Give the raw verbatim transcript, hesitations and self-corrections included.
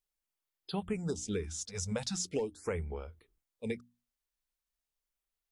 Topping this list is Metasploit Framework, an